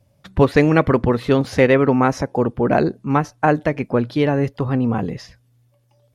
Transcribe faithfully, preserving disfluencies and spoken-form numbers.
Poseen una proporción cerebro-masa corporal más alta que cualquiera de estos animales.